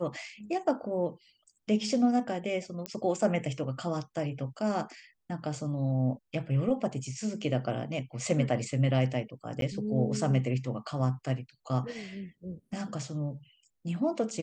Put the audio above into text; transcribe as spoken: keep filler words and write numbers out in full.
ど、やっぱこう、歴史の中で、その、そこを治めた人が変わったりとか、なんかその、やっぱヨーロッパって地続きだからね、こう攻めたり攻められたりとかで、うそこを治めん。てる人が変わったりとか、うんうんうん。なんかその、日本と違